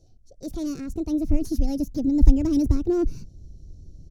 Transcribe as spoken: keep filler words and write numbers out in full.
he's kind of asking things of her, and she's really just giving him the finger behind his back and all.